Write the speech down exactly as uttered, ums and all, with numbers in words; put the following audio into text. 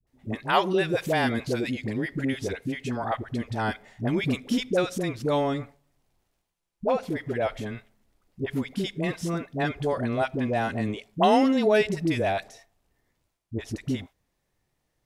and outlive the famine so that you can reproduce at a future more opportune time. And we can keep those things going post-reproduction if we keep insulin, mTOR, and leptin down. And the only way to do that is to keep